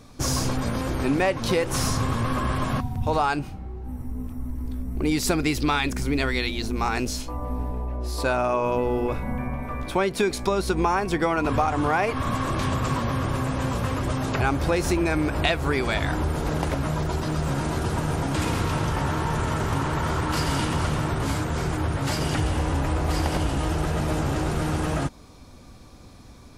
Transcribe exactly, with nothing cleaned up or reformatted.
And med kits. Hold on. I'm gonna use some of these mines because we never get to use the mines. So, twenty-two explosive mines are going in the bottom right. And I'm placing them everywhere.